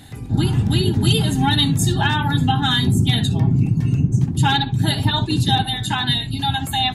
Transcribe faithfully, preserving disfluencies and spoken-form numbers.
We we we is running two hours behind schedule, trying to put help each other, trying to, you know what I'm saying?